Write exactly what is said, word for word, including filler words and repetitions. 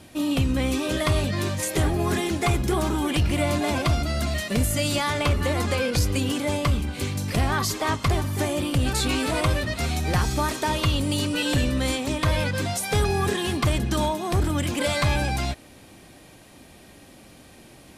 Mele stă urând de doruri grele, însă ea le dă de știre că așteaptă fericire. La poarta inimii mele stă urând de doruri grele.